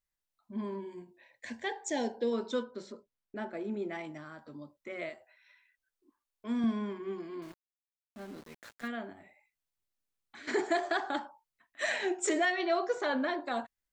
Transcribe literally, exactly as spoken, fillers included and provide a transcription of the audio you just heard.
うーん、かかっちゃうと、ちょっと、そなんか意味ないなと思って。うんうんうんうん。なので、かからない。ちなみに奥さんなんか